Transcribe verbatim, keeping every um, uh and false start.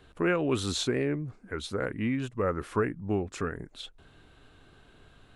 Trail was the same as that used by the freight bull trains.